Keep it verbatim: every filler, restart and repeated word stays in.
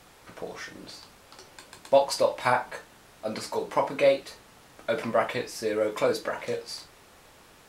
proportions. Box.pack underscore propagate, open brackets, zero, close brackets.